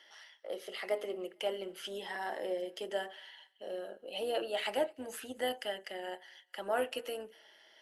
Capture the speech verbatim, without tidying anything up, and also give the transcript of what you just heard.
في الحاجات اللي بنتكلم فيها آه، كده. آه، هي هي حاجات مفيدة ك ك كماركتينج.